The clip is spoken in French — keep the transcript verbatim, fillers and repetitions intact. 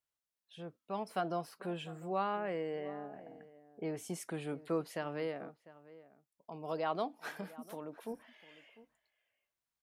Je pense, enfin dans ce que je vois et heu et aussi ce que je peux observer, heu, en me regardant pour le coup